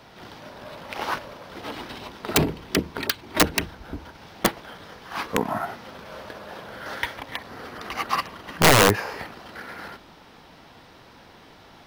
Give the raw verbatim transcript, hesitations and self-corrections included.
Hold on. Nice.